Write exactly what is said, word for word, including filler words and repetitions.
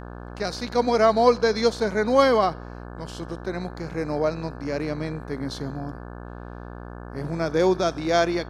que así como el amor de Dios se renueva, nosotros tenemos que renovarnos diariamente en ese amor. Es una deuda diaria que